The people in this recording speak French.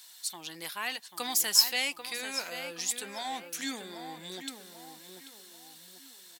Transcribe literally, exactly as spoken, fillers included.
En général, en comment général, ça se fait que, euh, justement, que, plus on monte, plus on monte